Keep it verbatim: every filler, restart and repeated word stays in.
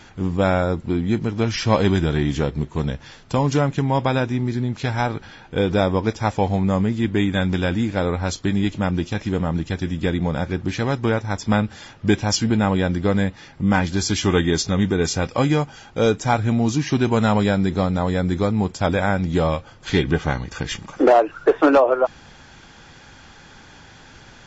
و یه مقدار شائبه داره ایجاد میکنه. تا اونجا هم که ما بلدیم میدونیم که هر در واقع تفاهم نامه بین‌المللی قرار هست بین یک مملکتی و مملکت دیگری منعقد بشود، باید حتما به تصویب نمایندگان مجلس شورای اسلامی برسد. آیا طرح موضوع شده با نمایندگان؟ نمایندگان مطلعن یا خیر؟ بفرمایید. خواهش میکنم. بله. بسم الله الرحمن